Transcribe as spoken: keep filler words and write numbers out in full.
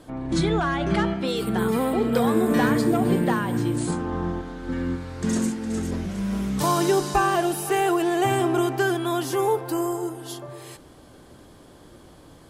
Dilai Capeta, o dono das novidades. Olho para o céu e lembro de nós juntos.